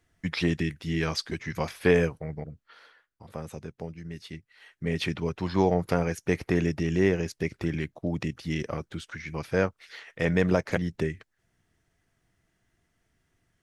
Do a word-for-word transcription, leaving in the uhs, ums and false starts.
budget dédié à ce que tu vas faire. en- en- Enfin, ça dépend du métier. Mais tu dois toujours enfin respecter les délais, respecter les coûts dédiés à tout ce que tu vas faire et même la qualité.